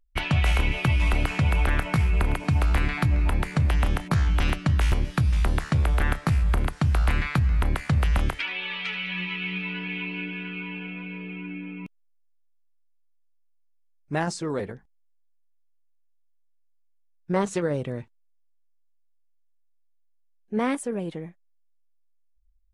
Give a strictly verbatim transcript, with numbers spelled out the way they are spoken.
Macerator. Macerator. Macerator.